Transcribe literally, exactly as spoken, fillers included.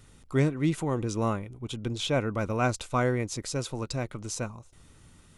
Grant reformed his line, which had been shattered by the last fiery and successful attack of the South.